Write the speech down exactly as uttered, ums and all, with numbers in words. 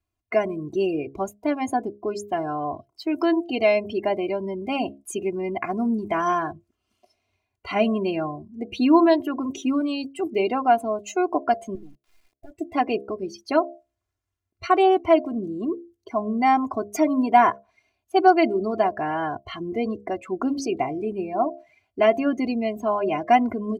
가는 길 버스 타면서 듣고 있어요. 출근길엔 비가 내렸는데 지금은 안 옵니다. 다행이네요. 근데 비 오면 조금 기온이 쭉 내려가서 추울 것 같은데 따뜻하게 입고 계시죠? 팔일팔구 님, 경남 거창입니다. 새벽에 눈 오다가 밤 되니까 조금씩 날리네요. 라디오 들으면서 야간 근무